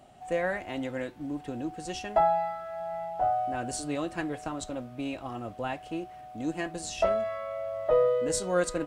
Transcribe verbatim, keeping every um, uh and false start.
there, and you're going to move to a new position. Now this is the only time your thumb is going to be on a black key. New hand position. And this is where it's going to